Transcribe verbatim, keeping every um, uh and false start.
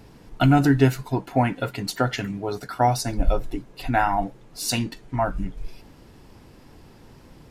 Another difficult point of construction was the crossing of the canal Saint-Martin.